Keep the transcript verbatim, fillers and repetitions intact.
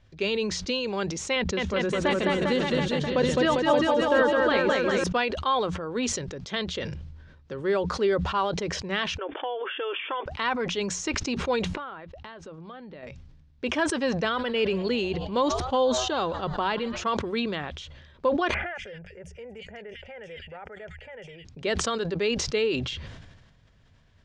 gaining steam on DeSantis for the second division, but still holds third place despite all of her recent attention. The Real Clear Politics national poll shows Trump averaging sixty point five as of Monday. Because of his dominating lead, most polls show a Biden-Trump rematch. But what happens if independent candidate Robert F. Kennedy gets on the debate stage?